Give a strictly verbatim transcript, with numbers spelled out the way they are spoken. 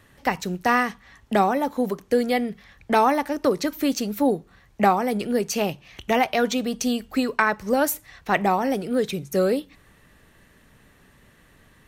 Cả chúng ta, đó là khu vực tư nhân, đó là các tổ chức phi chính phủ, đó là những người trẻ, đó là L G B T Q I plus, và đó là những người chuyển giới.